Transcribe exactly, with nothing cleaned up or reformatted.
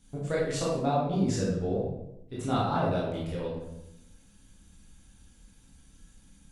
Don't fret yourself about me, said the bull. It's not I that will be killed.